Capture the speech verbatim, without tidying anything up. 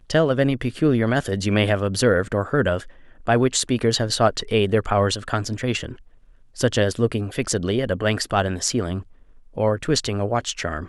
Tell of any peculiar methods you may have observed or heard of by which speakers have sought to aid their powers of concentration, such as looking fixedly at a blank spot in the ceiling, or twisting a watch charm.